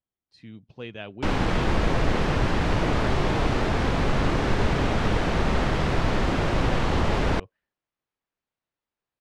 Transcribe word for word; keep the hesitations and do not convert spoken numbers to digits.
to play that with you.